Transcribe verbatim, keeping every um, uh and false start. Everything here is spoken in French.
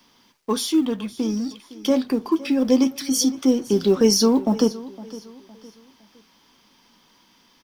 Au sud du pays, quelques coupures d'électricité et de réseaux ont été